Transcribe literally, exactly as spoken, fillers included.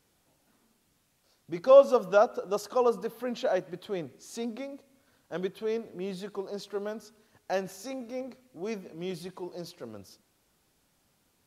Because of that, the scholars differentiate between singing and between musical instruments and singing with musical instruments.